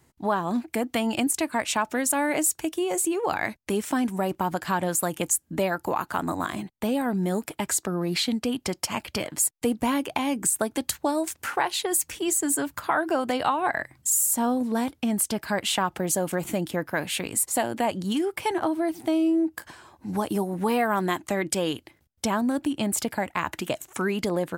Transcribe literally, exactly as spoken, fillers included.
Well, good thing Instacart shoppers are as picky as you are. They find ripe avocados like it's their guac on the line. They are milk expiration date detectives. They bag eggs like the twelve precious pieces of cargo they are. So let Instacart shoppers overthink your groceries so that you can overthink what you'll wear on that third date. Download the Instacart app to get free delivery